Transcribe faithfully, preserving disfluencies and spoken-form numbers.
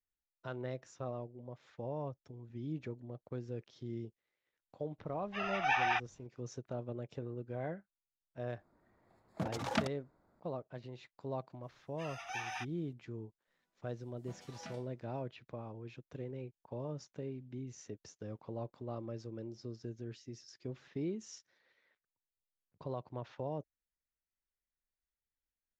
anexa lá alguma foto, um vídeo, alguma coisa que comprove, né? Digamos assim, que você estava naquele lugar. É. Aí você coloca, a gente coloca uma foto, um vídeo, faz uma descrição legal, tipo, ah, hoje eu treinei costa e bíceps. Daí eu coloco lá mais ou menos os exercícios que eu fiz, coloco uma foto